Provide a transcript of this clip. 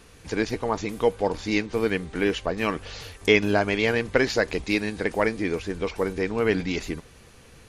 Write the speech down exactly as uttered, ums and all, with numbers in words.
trece coma cinco por ciento del empleo español. En la mediana empresa, que tiene entre cuarenta y doscientos cuarenta y nueve, el diecinueve